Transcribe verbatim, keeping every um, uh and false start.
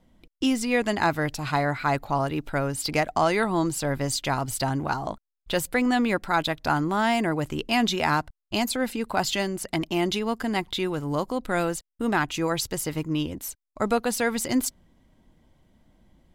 Easier than ever to hire high-quality pros to get all your home service jobs done well. Just bring them your project online or with the Angie app, answer a few questions, and Angie will connect you with local pros who match your specific needs. Or book a service instantly.